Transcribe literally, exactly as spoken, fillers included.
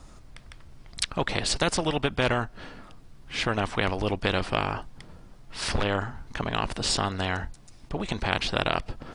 Okay, so that's a little bit better. Sure enough, we have a little bit of uh, flare coming off the sun there, but we can patch that up.